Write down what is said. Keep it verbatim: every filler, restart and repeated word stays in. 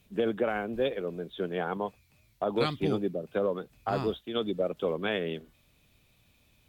del grande, e lo menzioniamo, Agostino di Bartolome, Agostino ah. di Bartolomei.